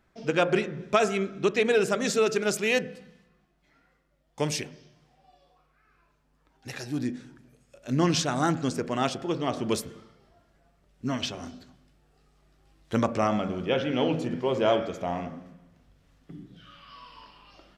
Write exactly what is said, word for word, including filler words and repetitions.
da ga pazim do te mjere da sam mislio da će me naslijediti. Komšija. Nekad ljudi nonšalantno se ponašaju, pogotovo nas u Bosni. Nonšalantno. Prema pravima ljudi. Ja živim na ulici gdje prolaze auto stalno.